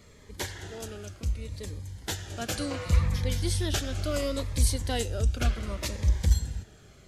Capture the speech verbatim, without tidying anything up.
Ono na kompjuteru. Pa tu pritisneš na to i onda ti se taj program otvori.